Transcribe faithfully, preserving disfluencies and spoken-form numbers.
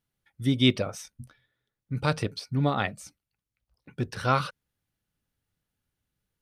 Wie geht das? Ein paar Tipps. Nummer eins: Betrachte